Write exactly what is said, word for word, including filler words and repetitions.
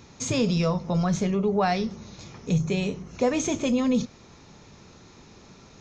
serio, como es el Uruguay, este, que a veces tenía una